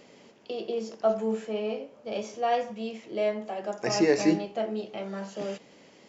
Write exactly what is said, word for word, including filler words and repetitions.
it is a buffet there is sliced beef lamb tiger prawns marinated meat and mussels